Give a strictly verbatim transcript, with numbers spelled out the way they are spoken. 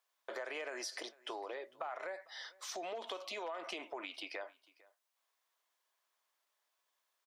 carriera di scrittore, Barre fu molto attivo anche in politica.